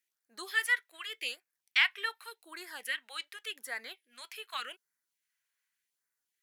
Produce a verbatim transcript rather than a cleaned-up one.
দু হাজার কুড়িতে এক লক্ষ কুড়ি হাজার বৈদ্যুতিক যানের নথিকরণ